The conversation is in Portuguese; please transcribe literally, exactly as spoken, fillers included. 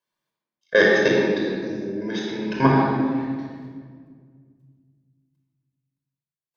É, mas tem muito, mas tem muito mar.